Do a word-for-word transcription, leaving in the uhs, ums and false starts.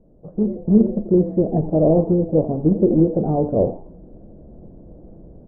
Fryske plysje en foarôfgien troch in wite iepen auto.